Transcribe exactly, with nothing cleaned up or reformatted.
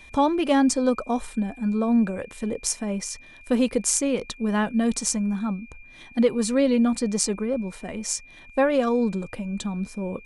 Tom began to look oftener and longer at Philip's face, for he could see it without noticing the hump, and it was really not a disagreeable face, very old-looking, Tom thought.